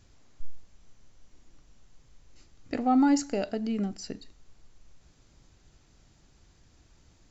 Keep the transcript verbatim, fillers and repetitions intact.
первомайская одиннадцать